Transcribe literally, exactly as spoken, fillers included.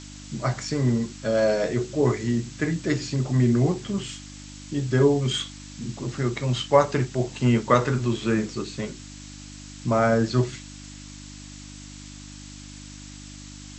Assim, é, eu corri trinta e cinco minutos e deu uns, foi o que, uns quatro e pouquinho, quatro e duzentos, assim. Mas eu